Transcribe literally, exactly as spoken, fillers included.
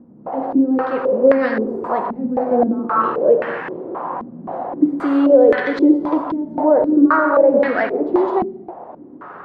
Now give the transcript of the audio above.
I feel like it ruins, like, everything about me. Like, see, like, it just, it gets worse no matter what I do. Like, I try to